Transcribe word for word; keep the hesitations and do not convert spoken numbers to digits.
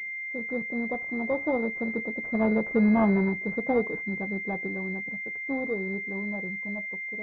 Keegi ühtegi täpsemad asjaolud selgitatakse välja kriminaalmenetluse käigus, mida viib läbi Lõuna prefektuur või viib Lõuna ringkonna prokurör.